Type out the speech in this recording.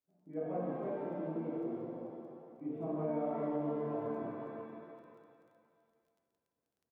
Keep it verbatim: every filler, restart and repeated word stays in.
yapacak insanlara